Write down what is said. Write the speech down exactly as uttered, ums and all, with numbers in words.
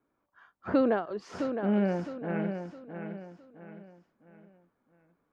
Who knows? Who knows? Mm, Who knows? Mm, Who knows? Mm, Who knows? Mm.